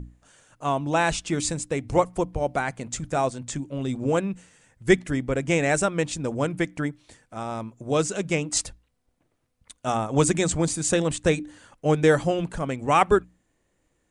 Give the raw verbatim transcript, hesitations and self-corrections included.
Um, last year, since they brought football back in two thousand two, only one victory. But again, as I mentioned, the one victory um, was against uh, was against Winston-Salem State on their homecoming. Robert